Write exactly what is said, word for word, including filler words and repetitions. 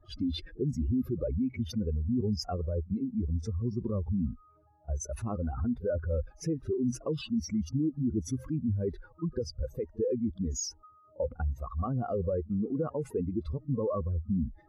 wichtig, wenn Sie Hilfe bei jeglichen Renovierungsarbeiten in Ihrem Zuhause brauchen. Als erfahrener Handwerker zählt für uns ausschließlich nur Ihre Zufriedenheit und das perfekte Ergebnis. Ob einfach Malerarbeiten oder aufwendige Trockenbauarbeiten,